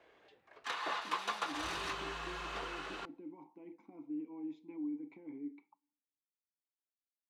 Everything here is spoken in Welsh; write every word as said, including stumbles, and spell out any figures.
O dyfodau claddu oes newydd y cerrig.